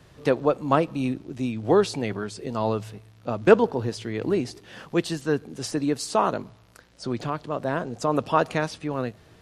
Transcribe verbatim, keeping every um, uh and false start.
at what might be the worst neighbors in all of uh, biblical history, at least, which is the, the city of Sodom. So we talked about that, and it's on the podcast if you want to